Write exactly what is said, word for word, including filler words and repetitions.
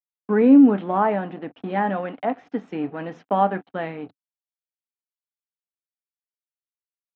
Bream would lie under the piano in ecstasy when his father played.